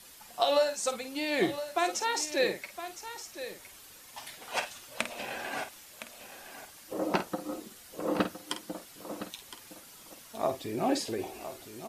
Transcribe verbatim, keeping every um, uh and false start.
I learned something new. Learned Fantastic. Something new. Fantastic. I'll do nicely. I'll do nicely.